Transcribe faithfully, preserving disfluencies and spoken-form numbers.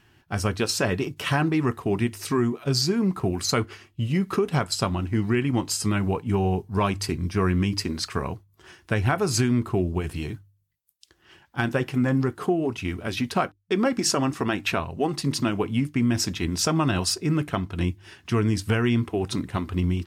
as I just said, it can be recorded through a Zoom call. So you could have someone who really wants to know what you're writing during meetings, Carole. They have a Zoom call with you, and they can then record you as you type. It may be someone from H R wanting to know what you've been messaging someone else in the company during these very important company meetings.